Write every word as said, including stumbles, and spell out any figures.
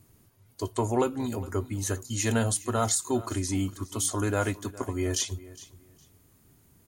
Toto volební období zatížené hospodářskou krizí tuto solidaritu prověří.